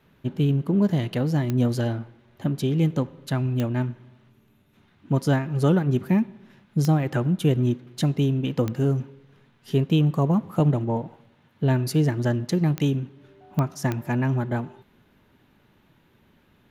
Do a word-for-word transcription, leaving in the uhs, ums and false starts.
Nhịp tim cũng có thể kéo dài nhiều giờ, thậm chí liên tục trong nhiều năm. Một dạng rối loạn nhịp khác do hệ thống truyền nhịp trong tim bị tổn thương, khiến tim co bóp không đồng bộ, làm suy giảm dần chức năng tim hoặc giảm khả năng hoạt động.